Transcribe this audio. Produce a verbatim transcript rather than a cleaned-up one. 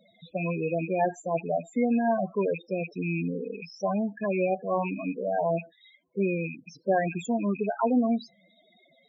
sang lidt, om det er at starte et firma og gå efter din øh, sangkarrieredrøm, om det er at øh, spørge en person ud. Det var aldrig nogen